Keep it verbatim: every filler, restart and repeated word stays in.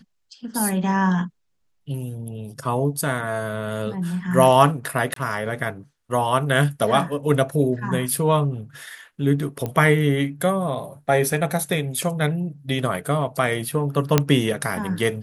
ที่ฟลอริดาอืมเขาจะเหมือนไหมคะร้อนคล้ายๆแล้วกันร้อนนะแต่ว่าค่ะอุณหภูมิในค่ะช่วงฤดูผมไปก็ไปเซนต์ออกัสตินช่วงนั้นดีหน่อยก็ไปช่วงต้นต้นปีอากาศยังเย็ค่ะน